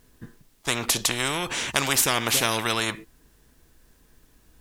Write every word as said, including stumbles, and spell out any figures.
thing to do, and we saw Michelle yeah. really